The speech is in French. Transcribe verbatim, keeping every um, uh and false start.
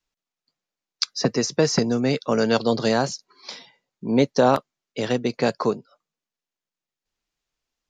Cette espèce est nommée en l'honneur d'Andreas, Meta et Rebecca Cohn.